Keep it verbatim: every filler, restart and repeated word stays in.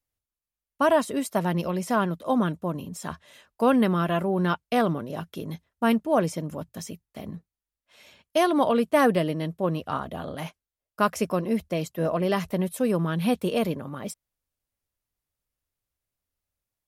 Paras ystäväni oli saanut oman poninsa, Connemaara Ruuna Elmoniakin, vain puolisen vuotta sitten. Elmo oli täydellinen poni Aadalle. Kaksikon yhteistyö oli lähtenyt sujumaan heti erinomaisesti.